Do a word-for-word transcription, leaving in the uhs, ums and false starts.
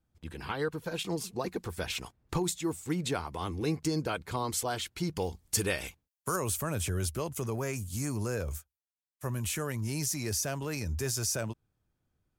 You can hire professionals like a professional. Post your free job on linkedin dot com slash people today. Burrow's furniture is built for the way you live. From ensuring easy assembly and disassembly.